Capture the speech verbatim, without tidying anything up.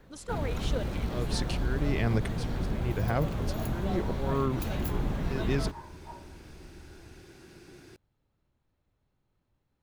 The story should end. Of security and the concerns we need to have with security, or is